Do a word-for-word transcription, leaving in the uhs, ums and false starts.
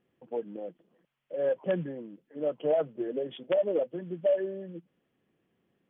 for net, uh, pending, you know, towards the election. However, twenty-five